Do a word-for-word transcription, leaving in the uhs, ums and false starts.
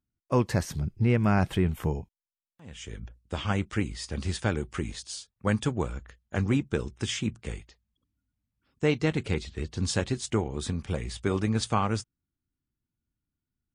Old Testament, Nehemiah three and four. Eliashib, the high priest, and his fellow priests went to work and rebuilt the sheep gate. They dedicated it and set its doors in place, building as far as